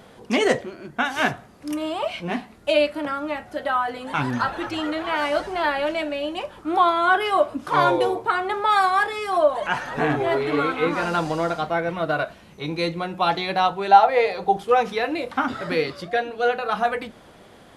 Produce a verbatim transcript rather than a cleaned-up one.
නේද? නේ ඒක නම් ඇත්ත ඩාලින් අපිට ඉන්න නෑයොත් නෑයෝ නෙමෙයිනේ මාරයෝ කණ්ඩ උපන්න මාරයෝ ඒ ගැන නම් මොනවට කතා කරනවද අර එන්ගේජ්මන්ට් පාටි එකට ආපු වෙලාවේ කොක්ස්ුරන් කියන්නේ මේ චිකන් වලට රහ වැටි